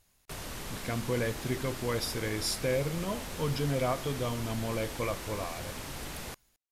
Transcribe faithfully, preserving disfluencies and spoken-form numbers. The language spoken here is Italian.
Il campo elettrico può essere esterno o generato da una molecola polare.